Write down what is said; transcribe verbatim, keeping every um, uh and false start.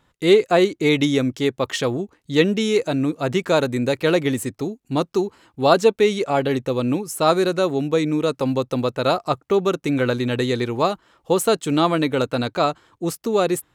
ಎಐಎಡಿಎಂಕೆ ಪಕ್ಷವು ಎನ್ಡಿಎ ಅನ್ನು ಅಧಿಕಾರದಿಂದ ಕೆಳಗಿಳಿಸಿತು ಮತ್ತು ವಾಜಪೇಯಿ ಆಡಳಿತವನ್ನು ಸಾವಿರದ ಒಂಬೈನೂರ ತೊಂಬತ್ತೊಂಬತ್ತರ ಅಕ್ಟೋಬರ್ ತಿಂಗಳಲ್ಲಿ ನಡೆಯಲಿರುವ ಹೊಸ ಚುನಾವಣೆಗಳ ತನಕ ಉಸ್ತುವಾರಿ